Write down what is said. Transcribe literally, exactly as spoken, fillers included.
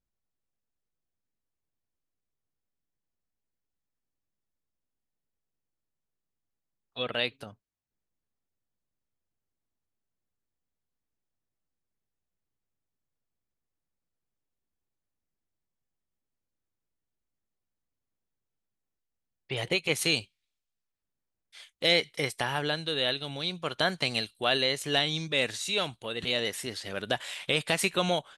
Correcto. Fíjate que sí. Eh, estás hablando de algo muy importante en el cual es la inversión, podría decirse, ¿verdad? Es casi como